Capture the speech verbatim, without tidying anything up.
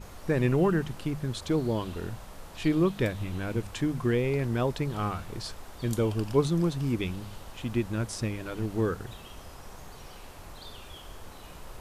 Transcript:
Then, in order to keep him still longer, she looked at him out of two grey and melting eyes, and though her bosom was heaving, she did not say another word.